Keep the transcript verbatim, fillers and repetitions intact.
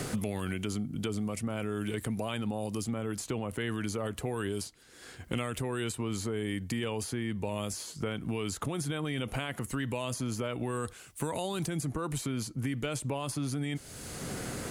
Born, it doesn't it doesn't much matter. I combine them all, it doesn't matter. It's still my favorite is Artorias, and Artorias was a D L C boss that was coincidentally in a pack of three bosses that were, for all intents and purposes, the best bosses in the